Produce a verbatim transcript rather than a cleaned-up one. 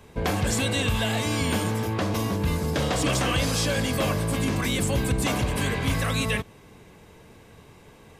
Es wird ihr leid. Du hast noch immer schöne Worte für die Briefe und für die Zeitung, für einen Beitrag in den